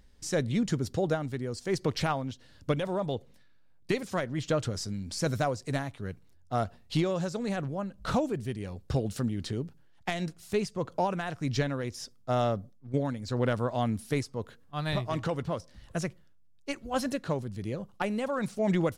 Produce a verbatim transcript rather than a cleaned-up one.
said YouTube has pulled down videos, Facebook challenged, but never Rumble. David Fried reached out to us and said that that was inaccurate. Uh, he has only had one COVID video pulled from YouTube, and Facebook automatically generates uh, warnings or whatever on Facebook on, on COVID posts. I was like, it wasn't a COVID video. I never informed you what